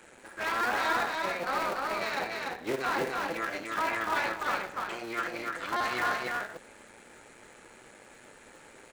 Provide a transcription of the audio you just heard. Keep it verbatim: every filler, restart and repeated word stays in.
You're not your entire